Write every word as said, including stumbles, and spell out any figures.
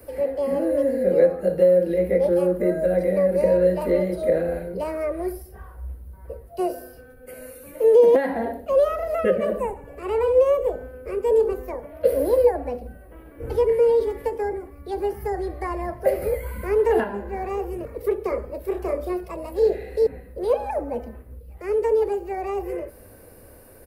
Betadine lekker goed in dragen kan checken. Vamos. Tus. Ini ada apa? Ada mana tu? Antoni besso. Ini lobat. Jab mere shatta tono ye besso bibalo koi Antoni besso furtan furtan shaq allahi. Ini lobat. Antoni besso razna.